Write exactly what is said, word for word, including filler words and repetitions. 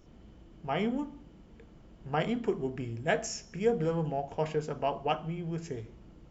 my would my input would be let's be A little more cautious about what we will say